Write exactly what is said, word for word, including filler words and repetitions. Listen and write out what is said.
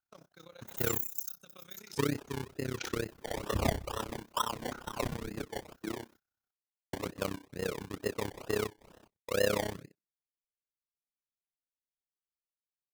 porque agora é que eu santa para ver isso. Foi, eu foi.